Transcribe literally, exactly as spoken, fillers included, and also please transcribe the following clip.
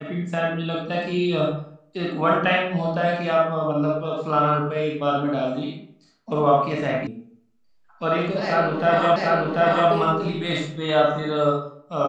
Benefit शायद मुझे लगता है कि अ, एक वन टाइम होता है कि आप अ, मतलब फलाना रुपए एक बार में डाल दिए और वो आपकी एस आई पी। और एक शायद होता है जो आप शायद होता है जो आप मंथली बेस्ड पे या फिर अ,